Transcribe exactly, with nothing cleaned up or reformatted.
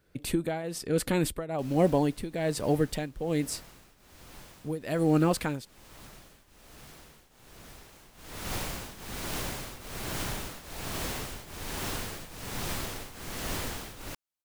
two guys. It was kind of spread out more, but only two guys over ten points, with everyone else kind of.